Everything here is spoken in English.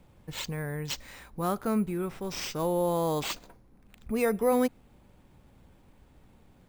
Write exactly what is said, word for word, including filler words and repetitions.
listeners. Welcome, beautiful souls. We are growing